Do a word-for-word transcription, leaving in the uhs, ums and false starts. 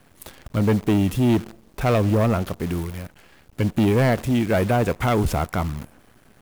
มันเป็นปีที่ถ้าเราย้อนหลังกลับไปดูเนี่ยเป็นปีแรกที่รายได้จากภาคอุตสาหกรรม